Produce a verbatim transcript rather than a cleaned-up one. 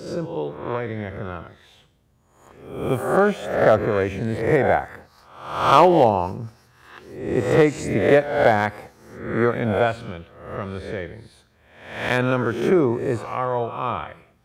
simple writing economics. The first calculation is payback. How long it takes to get back your investment from the savings. And number two is R O I.